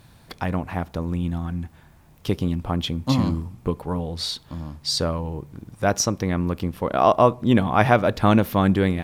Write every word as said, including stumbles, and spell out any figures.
I don't have to lean on kicking and punching to mm. book roles. Mm. So that's something I'm looking for. I'll, I'll, you know, I have a ton of fun doing